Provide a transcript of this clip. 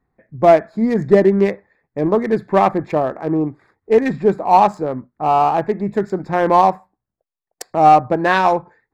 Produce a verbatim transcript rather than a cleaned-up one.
but he is getting it. And look at his profit chart. I mean, it is just awesome. Uh, I think he took some time off, uh, but now